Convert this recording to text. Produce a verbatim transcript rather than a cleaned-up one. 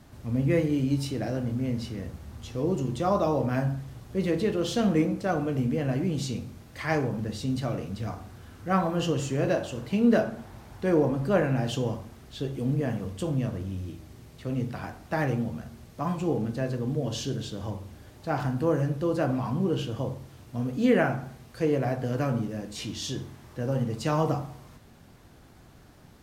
我们愿意一起来到你面前，求主教导我们，并且借着圣灵在我们里面来运行，开我们的心窍灵窍，让我们所学的所听的对我们个人来说是永远有重要的意义。求你带带领我们，帮助我们在这个末世的时候，在很多人都在忙碌的时候，我们依然可以来得到你的启示，得到你的教导，